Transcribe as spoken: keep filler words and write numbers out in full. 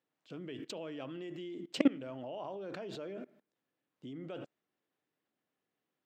準備再飲呢啲清涼可口嘅溪水啦，點不